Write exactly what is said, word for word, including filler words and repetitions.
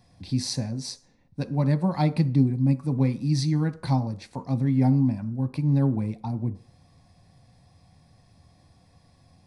He says that whatever I could do to make the way easier at college for other young men working their way, I would